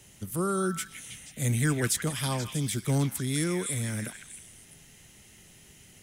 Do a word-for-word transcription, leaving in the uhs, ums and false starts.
The Verge and hear what's go- how things are going for you. And